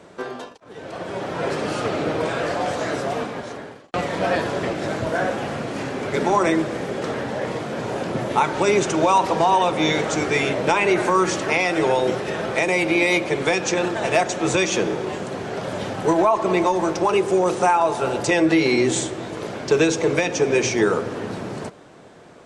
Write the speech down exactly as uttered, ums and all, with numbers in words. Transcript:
Good morning. I'm pleased to welcome all of you to the ninety-first Annual N A D A Convention and Exposition. We're welcoming over twenty-four thousand attendees to this convention this year.